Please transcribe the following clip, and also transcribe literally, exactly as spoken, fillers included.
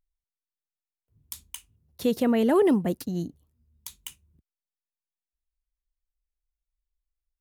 Keke mai launin baƙi.